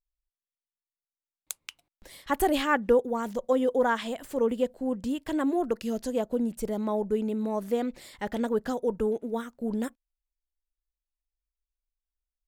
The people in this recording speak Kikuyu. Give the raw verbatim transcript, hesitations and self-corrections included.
Hatari hando watho uyu urahe bururi gikundi kana mundu kihoto gia kunyitira maundu-ini mothe kana gwika undu wa kuna